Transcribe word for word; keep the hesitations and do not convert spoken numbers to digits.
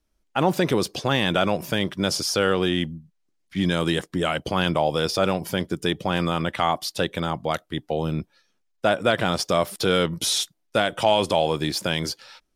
I don't think it was planned. I don't think necessarily, you know, the F B I planned all this. I don't think that they planned on the cops taking out black people and that, that kind of stuff to that caused all of these things.